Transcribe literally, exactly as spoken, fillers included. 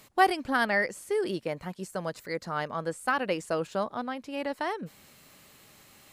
Wedding planner Sue Egan, thank you so much for your time on the Saturday Social on ninety-eight F M.